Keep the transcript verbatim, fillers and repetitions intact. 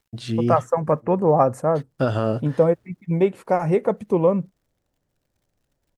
de. rotação para todo lado, sabe? Aham. Então ele tem que meio que ficar recapitulando